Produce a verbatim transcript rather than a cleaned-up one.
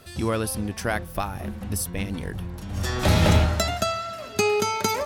You are listening to track five, The Spaniard.